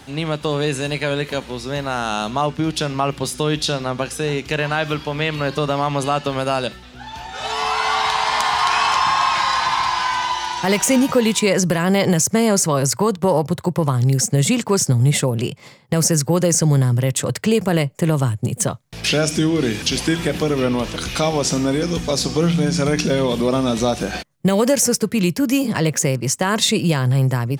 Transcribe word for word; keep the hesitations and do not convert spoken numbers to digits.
Nima to veze, neka velika povzmena, malo pivčen, malo postojčen, ampak sej, kar je najbolj pomembno, je to, da imamo zlato medaljo. Aleksej Nikolić je zbrane nasmejal svojo zgodbo o podkupovanju snažilk v osnovni šoli. Navse zgodaj so mu namreč odklepale telovadnico. V šesti uri, čistilke prve note. Kavo sem naredil, pa so prišli in se rekli, evo, dvorana zate. Na oder so stopili tudi Aleksejevi starši Jana in David